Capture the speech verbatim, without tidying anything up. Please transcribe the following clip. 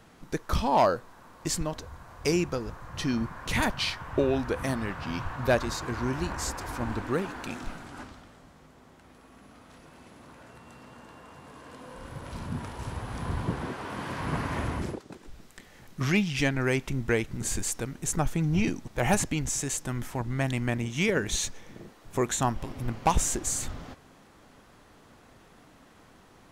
the car is not able to catch all the energy that is released from the braking. Regenerating braking system is nothing new. There has been system for many many years, for example in buses.